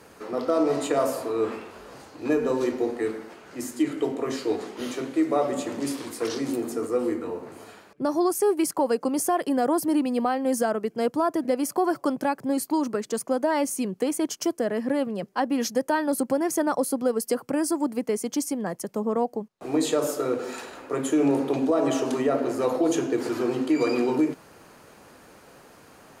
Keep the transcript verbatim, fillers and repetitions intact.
На даний час не дали поки із тих, хто пройшов. Клічерки, Бабичі, Бистриця, Визниця, Завидово. Наголосив військовий комісар і на розмірі мінімальної заробітної плати для військових контрактної служби, що складає сім тисяч чотири гривні. А більш детально зупинився на особливостях призову дві тисячі сімнадцятого року. Ми зараз працюємо в тому плані, щоб якось заохочити призовників, а не ловити.